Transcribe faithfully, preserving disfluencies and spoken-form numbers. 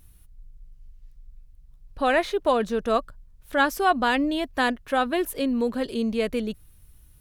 ফরাসি পর্যটক François Bernier তাঁর ট্র্যাভেলস ইন মুঘল ইন্ডিয়াতে লিখেছেন